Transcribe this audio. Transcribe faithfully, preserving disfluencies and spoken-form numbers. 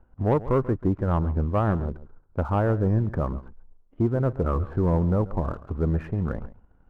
more perfect economic environment, the higher the incomes, even of those who own no part of the machinery.